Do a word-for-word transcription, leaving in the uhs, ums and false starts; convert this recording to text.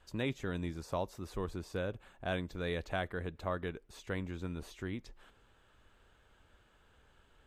nature in these assaults, the sources said, adding to the attacker had targeted strangers in the street.